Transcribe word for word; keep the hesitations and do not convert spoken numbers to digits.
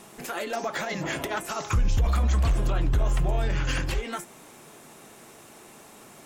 Teil, aber kein, der ist hart cringe, doch kommt schon fast so rein. Girls Boy, den hast